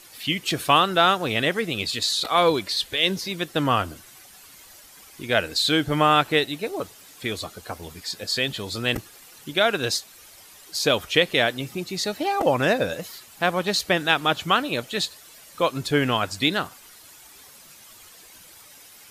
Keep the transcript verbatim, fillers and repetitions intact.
future fund, aren't we? And everything is just so expensive at the moment. You go to the supermarket, you get what feels like a couple of essentials, and then you go to this self-checkout and you think to yourself, how on earth have I just spent that much money? I've just gotten two nights' dinner.